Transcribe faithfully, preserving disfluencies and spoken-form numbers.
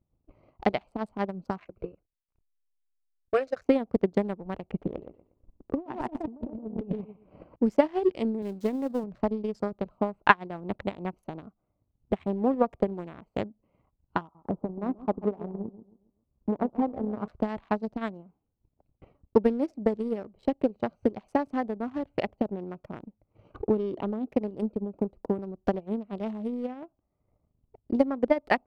الإحساس هذا مصاحب لي، وأنا شخصيا كنت أتجنبه مرة كثير. وسهل إنه نتجنبه ونخلي صوت الخوف أعلى ونقنع نفسنا دحين مو الوقت المناسب، آه الناس حتقول عني، مو أسهل إنه أختار حاجة تانية. وبالنسبة لي بشكل شخصي الإحساس هذا ظهر في أكثر من مكان، والأماكن اللي أنت ممكن تكونوا مطلعين عليها هي لما بدأت